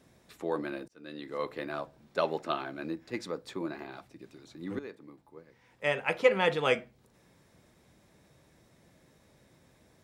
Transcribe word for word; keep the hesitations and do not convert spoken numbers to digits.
four minutes, and then you go, okay, now double time, and it takes about two and a half to get through this, and you really have to move quick. And I can't imagine, like,